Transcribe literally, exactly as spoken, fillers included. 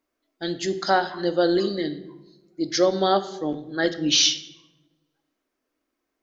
and Jukka Neuvelainen, the drummer from Nightwish.